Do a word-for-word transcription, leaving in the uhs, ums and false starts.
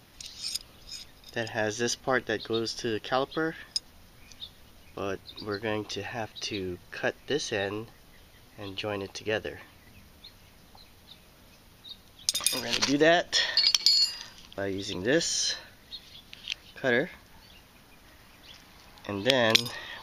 that has this part that goes to the caliper, but we're going to have to cut this end and join it together. We're going to do that by using this cutter, and then